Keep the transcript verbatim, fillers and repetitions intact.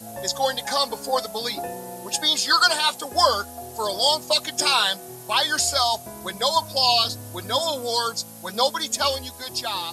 is going to come before the belief, which means you're going to have to work for a long fucking time by yourself with no applause, with no awards, with nobody telling you good job.